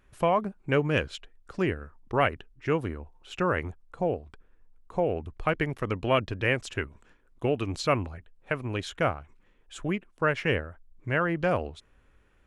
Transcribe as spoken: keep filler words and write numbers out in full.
Fog, no mist, clear, bright, jovial, stirring, cold. Cold, piping for the blood to dance to, golden sunlight, heavenly sky, sweet fresh air, merry bells.